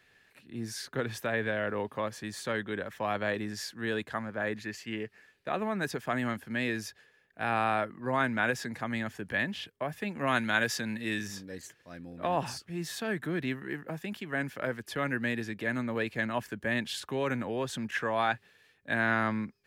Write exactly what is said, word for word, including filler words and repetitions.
he's got to stay there at all costs. He's so good at five eight. He's really come of age this year. The other one that's a funny one for me is uh, Ryan Madison coming off the bench. I think Ryan Madison is... He needs to play more minutes. Oh, he's so good. He, I think he ran for over two hundred metres again on the weekend off the bench, scored an awesome try. Um,